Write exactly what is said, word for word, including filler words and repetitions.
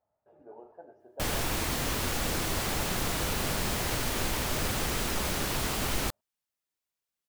Le retrait de cet